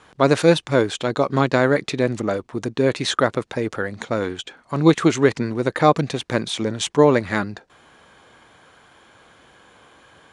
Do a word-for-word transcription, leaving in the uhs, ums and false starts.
By the first post I got my directed envelope with a dirty scrap of paper enclosed, on which was written with a carpenter's pencil in a sprawling hand,